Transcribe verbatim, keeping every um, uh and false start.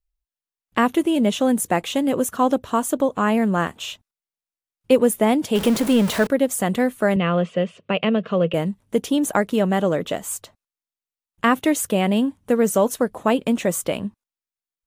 After the initial inspection, it was called a possible iron latch. It was then taken to the Interpretive Center for Analysis by Emma Culligan, the team's archaeometallurgist. After scanning, the results were quite interesting.